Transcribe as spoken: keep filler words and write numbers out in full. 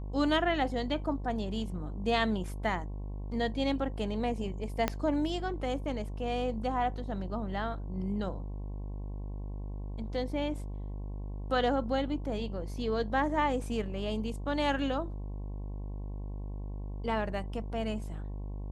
una relación de compañerismo, de amistad. No tienen por qué ni me decir, estás conmigo, entonces tenés que dejar a tus amigos a un lado. No. Entonces, por eso vuelvo y te digo, si vos vas a decirle y a indisponerlo, la verdad que pereza.